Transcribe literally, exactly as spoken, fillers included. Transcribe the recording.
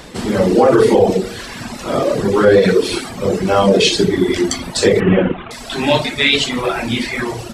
you know, wonderful uh, array of, of knowledge to be taken in. To motivate you and give you